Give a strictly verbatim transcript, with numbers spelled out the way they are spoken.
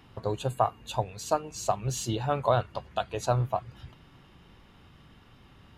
度出發，重新審視香港人獨特嘅身份